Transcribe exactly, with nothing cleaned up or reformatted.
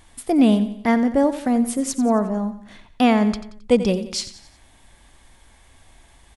the name Amabel Frances Morville, and the date.